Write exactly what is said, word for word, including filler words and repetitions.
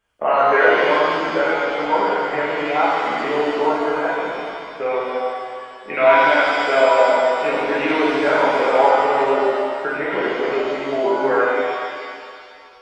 Uh, they're the ones who set up the motor and give me the option to go forward for that. So, you know, I'm not, uh, you know, for you in general, but also particularly for those people who are